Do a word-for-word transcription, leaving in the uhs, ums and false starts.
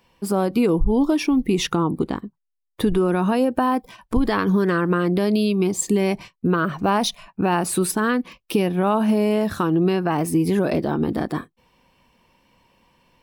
آزادی و حقوقشون پیشگام بودن. تو دوره‌های بعد بودن هنرمندانی مثل مهوش و سوسن که راه خانم وزیری رو ادامه دادن.